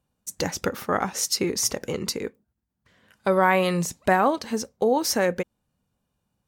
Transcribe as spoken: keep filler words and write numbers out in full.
It's desperate for us to step into. Orion's belt has also been